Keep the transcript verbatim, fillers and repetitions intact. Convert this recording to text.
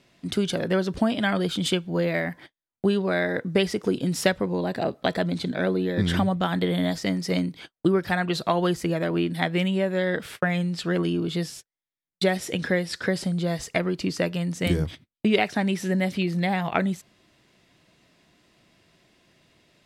to each other. There was a point in our relationship where we were basically inseparable, like I, like I mentioned earlier, mm-hmm. trauma bonded in essence. And we were kind of just always together. We didn't have any other friends, really. It was just Jess and Chris, Chris and Jess every two seconds. And yeah. you ask my nieces and nephews now, our nieces